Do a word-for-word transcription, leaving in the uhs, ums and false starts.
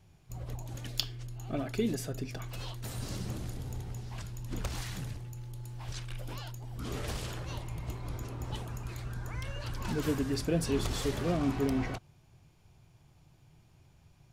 Voilà, qui est le tilta. Dopo degli esperienze io sto sotto, però non quello non c'è.